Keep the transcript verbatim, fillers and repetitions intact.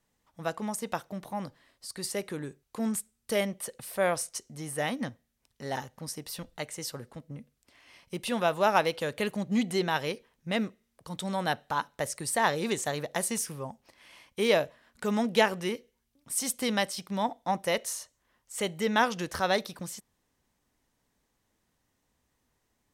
On va commencer par comprendre ce que c'est que le Content First Design, la conception axée sur le contenu. Et puis, on va voir avec quel contenu démarrer, même quand on n'en a pas, parce que ça arrive et ça arrive assez souvent. Et euh, comment garder systématiquement en tête cette démarche de travail qui consiste